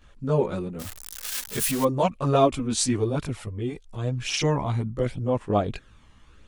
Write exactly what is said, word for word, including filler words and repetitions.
No, Eleanor. If you are not allowed to receive a letter from me, I am sure I had better not write.